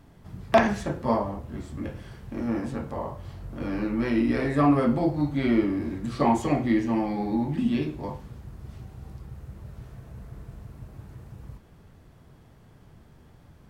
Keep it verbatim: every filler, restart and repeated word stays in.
Je sais pas, je sais pas. Euh, mais il y en avait beaucoup qui, de chansons qu'ils ont oubliées, quoi.